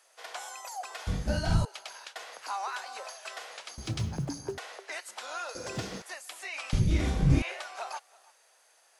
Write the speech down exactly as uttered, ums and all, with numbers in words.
Hello, how are you? It's good to see you here.